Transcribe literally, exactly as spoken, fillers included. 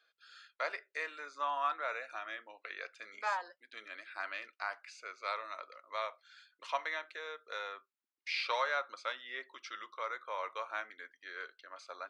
ولی الزاما برای همه موقعیت نیست. بله. میدونی یعنی همه این اکسس رو ندارن و میخوام بگم که شاید مثلا یه کوچولو کار کارگاه همینه دیگه که مثلا